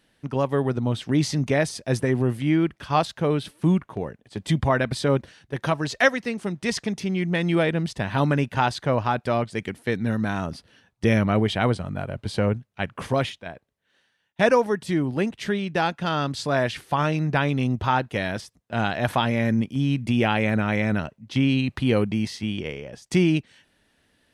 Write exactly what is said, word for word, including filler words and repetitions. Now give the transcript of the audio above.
Glover were the most recent guests as they reviewed Costco's food court. It's a two-part episode that covers everything from discontinued menu items to how many Costco hot dogs they could fit in their mouths. Damn, I wish I was on that episode. I'd crush that. Head over to linktree.com slash fine dining podcast, uh, F I N E D I N I N G P O D C A S T.